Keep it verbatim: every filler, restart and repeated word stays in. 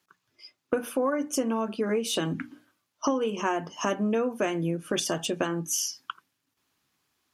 Before its inauguration, Holyhead had no venue for such events.